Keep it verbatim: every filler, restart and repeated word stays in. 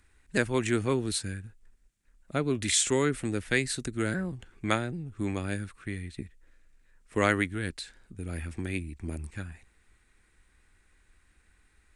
Therefore Jehovah said, I will destroy from the face of the ground man whom I have created, for I regret that I have made mankind.